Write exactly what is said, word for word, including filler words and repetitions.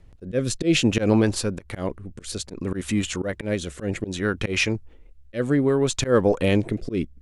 "The devastation, gentlemen," said the Count, who persistently refused to recognize the Frenchman's irritation. "Everywhere was terrible and complete.